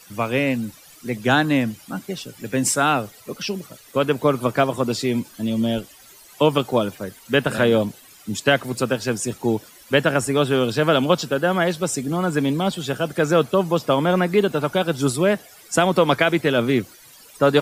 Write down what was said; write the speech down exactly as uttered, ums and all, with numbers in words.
ורן, לגנם, מה הקשר? לבן סער, לא קשור בכלל. קודם כל, כבר כמה חודשים, אני אומר, overqualified, בטח היום, עם שתי הקבוצות איך שהם שיחקו, בטח הסגנון של באר שבע, למרות שאתה יודע מה, יש בסגנון הזה מין משהו שאחד כזה עוד טוב בו, שאתה אומר נגיד, אתה תוקח את ז'וזווה, שם אותו מכבי תל אביב.